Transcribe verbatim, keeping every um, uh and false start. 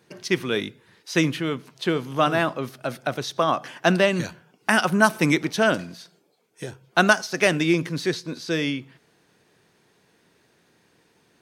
actively seem to have to have run out of, of, of a spark. And then yeah. out of nothing it returns. Yeah. And that's, again, the inconsistency